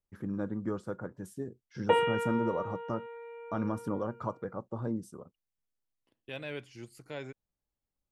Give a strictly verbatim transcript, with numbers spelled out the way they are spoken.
filmlerin görsel kalitesi Jujutsu Kaisen'de de var. Hatta animasyon olarak kat be kat daha iyisi var. Yani evet, Jujutsu Kaisen